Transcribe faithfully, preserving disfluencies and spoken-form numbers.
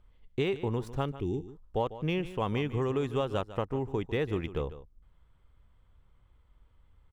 এই অনুষ্ঠানটো পত্নীৰ স্বামীৰ ঘৰলৈ যোৱা যাত্ৰাটোৰ সৈতে জড়িত।